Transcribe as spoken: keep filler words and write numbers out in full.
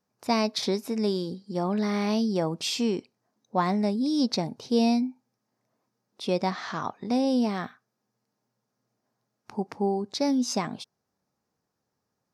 在池子里游来游去，玩了一整天，觉得好累呀。噗噗正想